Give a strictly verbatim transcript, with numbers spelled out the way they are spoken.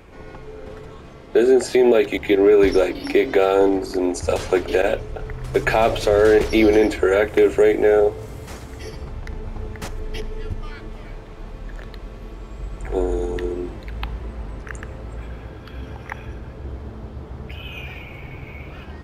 Doesn't seem like you can really like get guns and stuff like that. The cops aren't even interactive right now. Um,